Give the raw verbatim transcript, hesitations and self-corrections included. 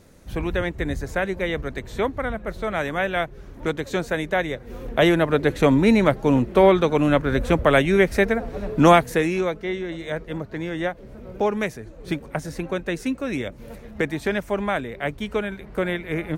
Absolutamente necesario que haya protección para las personas, además de la protección sanitaria. Hay una protección mínima con un toldo, con una protección para la lluvia, etcétera. No ha accedido a aquello y hemos tenido ya por meses, hace cincuenta y cinco días, peticiones formales. Aquí con el, con el,